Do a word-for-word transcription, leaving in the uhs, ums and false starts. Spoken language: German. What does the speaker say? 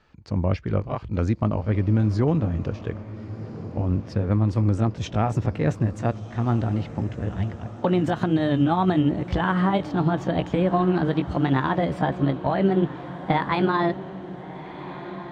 zum Beispiel darauf achten. Da sieht man auch, welche Dimension dahinter steckt. Und äh, wenn man so ein gesamtes Straßenverkehrsnetz hat, kann man da nicht punktuell eingreifen. Und in Sachen äh, Normenklarheit nochmal zur Erklärung, also die Promenade ist also mit Bäumen äh, einmal